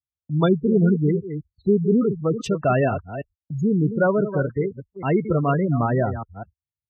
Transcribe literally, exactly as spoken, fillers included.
मैत्री म्हणजे सुदृढ स्वच्छ काया, जी मित्रावर करते आईप्रमाणे माया.